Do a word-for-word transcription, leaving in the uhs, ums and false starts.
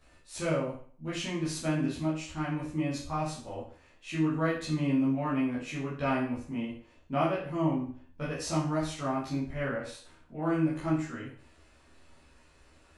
So, wishing to spend as much time with me as possible, she would write to me in the morning that she would dine with me, not at home, but at some restaurant in Paris or in the country.